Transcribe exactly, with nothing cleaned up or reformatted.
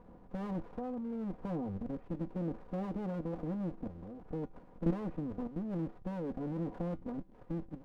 So I was solemnly informed that if she became excited over anything, if her emotions were really stirred, her little heart might cease to